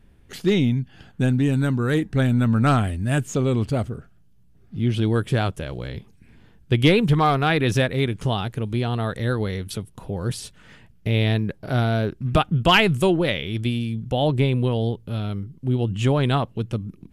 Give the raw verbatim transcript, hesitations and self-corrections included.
sixteen than being number eight playing number nine. That's a little tougher. Usually works out that way. The game tomorrow night is at eight o'clock. It'll be on our airwaves, of course. And uh, but by the way, the ball game will um, we will join up with the